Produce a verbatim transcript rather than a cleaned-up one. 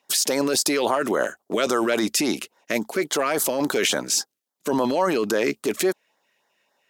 stainless steel hardware, weather-ready teak, and quick-dry foam cushions. For Memorial Day, get fifty